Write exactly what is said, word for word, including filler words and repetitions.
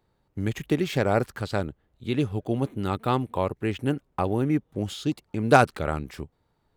مےٚ چھ تیٚلہ شرارت کھسان ییٚلہ حکوٗمت ناکام کارپوریشنن عوٲمی پونٛسہٕ سۭتۍ امداد کران چھ۔